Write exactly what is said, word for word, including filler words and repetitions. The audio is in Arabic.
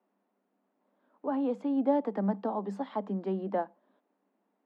وهي سيدة تتمتع بصحة جيدة